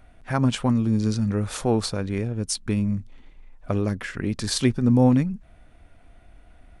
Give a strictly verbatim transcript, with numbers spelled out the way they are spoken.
how much one loses under a false idea of its being a luxury to sleep in the morning?